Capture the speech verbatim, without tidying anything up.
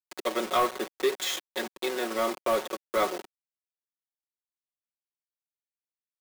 of an outer ditch and in a rampart of gravel.